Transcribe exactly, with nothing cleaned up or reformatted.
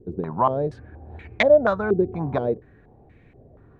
as they rise, and another that can guide